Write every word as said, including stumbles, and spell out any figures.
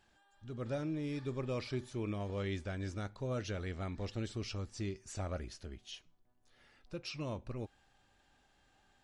Dobar dan i dobrodošlicu u novo izdanje Znakova. Želim vam, poštovani slušalci, Sava Ristović. Tačno prvo